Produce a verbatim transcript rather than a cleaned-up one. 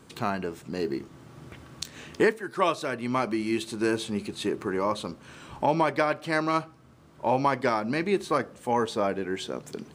kind of, maybe. If you're cross-eyed, you might be used to this, and you can see it pretty awesome. Oh my God, camera. Oh my God. Maybe it's like far-sighted or something.